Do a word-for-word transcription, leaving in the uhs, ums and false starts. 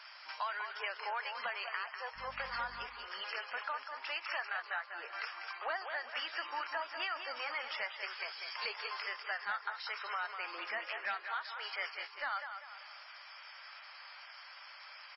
और उनके अकॉर्डिंग बड़े एक्टर को फिलहाल इसी मीडियम पर कॉन्सेंट्रेट करना चाहिए। वेल, रणबीर कपूर का ये ओपिनियन इंटरेस्टिंग है, लेकिन जिस तरह अक्षय कुमार से लेकर इमरान हाशमी जैसे स्टार